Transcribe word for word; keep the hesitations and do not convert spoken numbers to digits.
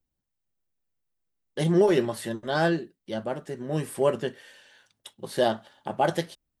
Es muy emocional y aparte es muy fuerte. O sea, aparte